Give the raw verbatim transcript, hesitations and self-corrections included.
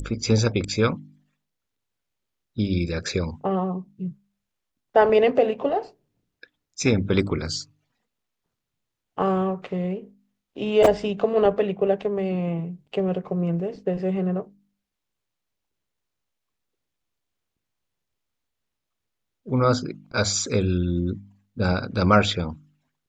fi- ciencia ficción y de acción. Ah, ok. ¿También en películas? Sí, en películas. Ah, ok. Y así como una película que me, que me recomiendes de ese género. Uno es, es el The, The Martian.